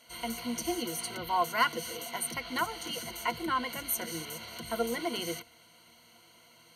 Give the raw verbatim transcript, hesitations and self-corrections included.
and continues to evolve rapidly as technology and economic uncertainty have eliminated